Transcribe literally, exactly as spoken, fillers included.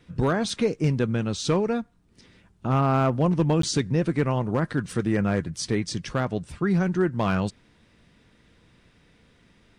Nebraska into Minnesota. Uh, one of the most significant on record for the United States. It traveled three hundred miles.